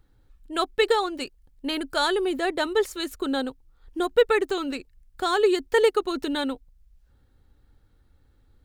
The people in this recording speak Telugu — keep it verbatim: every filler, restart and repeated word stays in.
నొప్పిగా ఉంది. నేను కాలు మీద డంబెల్స్ వేసుకున్నాను, నొప్పి పెడుతోంది. కాలు ఎత్తలేకపోతున్నాను.